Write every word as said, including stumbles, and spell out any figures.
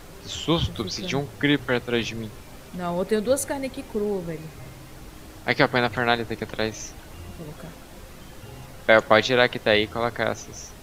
Que susto, se tinha um creeper atrás de mim. Não, eu tenho duas carnes aqui cruas, velho. Aqui, ó, põe na fornalha aqui atrás. Vou colocar. É, pode tirar que tá aí e colocar essas.